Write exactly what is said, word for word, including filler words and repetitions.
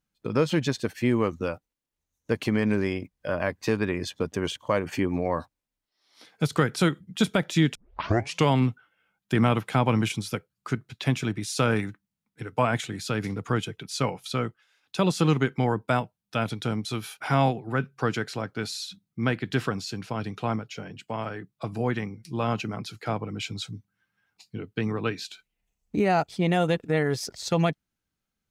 So those are just a few of the, the community uh, activities, but there's quite a few more. That's great. So just back to you, touched on the amount of carbon emissions that could potentially be saved, you know, by actually saving the project itself. So tell us a little bit more about that in terms of how REDD projects like this make a difference in fighting climate change by avoiding large amounts of carbon emissions from, you know, being released. Yeah, you know, that there's so much